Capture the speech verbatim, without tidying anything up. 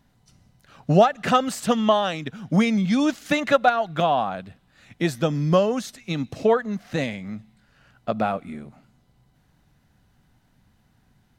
What comes to mind when you think about God is the most important thing about you.